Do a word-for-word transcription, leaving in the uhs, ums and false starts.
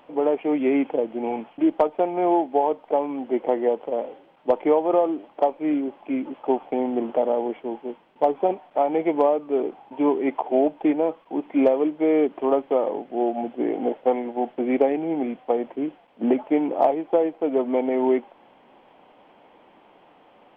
बड़ा शो यही था जुनून। पाकिस्तान में वो बहुत कम देखा गया था, बाकी ओवरऑल काफी उसकी उसको फेम मिलता रहा वो शो को। पाकिस्तान आने के बाद जो एक होप थी ना, उस लेवल पे थोड़ा सा वो मुझे नेशनल वो पजीराई नहीं मिल पाई थी, लेकिन आहिस्ता आहिस्ता जब मैंने वो एक